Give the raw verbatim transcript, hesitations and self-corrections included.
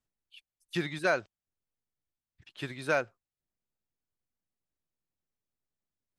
Fikir güzel. Fikir güzel.